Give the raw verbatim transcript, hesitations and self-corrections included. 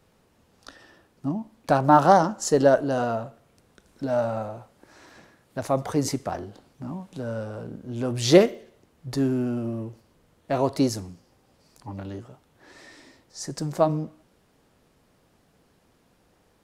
Non? Tamara, c'est la, la, la, la femme principale, l'objet de l'érotisme dans le livre. C'est une femme